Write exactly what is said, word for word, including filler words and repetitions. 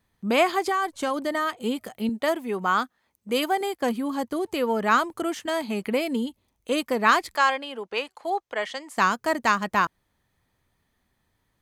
બે હજાર ચૌદના એક ઈન્ટરવ્યૂમાં, દેવને કહ્યું હતું તેઓ રામકૃષ્ણ હેગડેની એક રાજકારણી રૂપે ખૂબ પ્રશંસા કરતા હતા.